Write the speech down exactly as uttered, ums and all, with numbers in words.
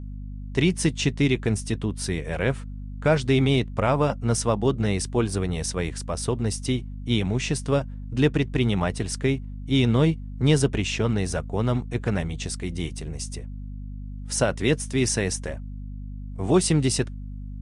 тридцать четыре Конституции эр эф, каждый имеет право на свободное использование своих способностей и имущества для предпринимательской и иной, не запрещенной законом экономической деятельности. В соответствии с АСТ восемьдесят